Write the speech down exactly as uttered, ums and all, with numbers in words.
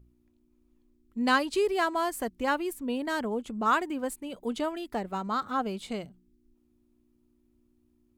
નાઇજીરિયામાં સત્તાવીસ મેના રોજ બાળ દિવસની ઉજવણી કરવામાં આવે છે.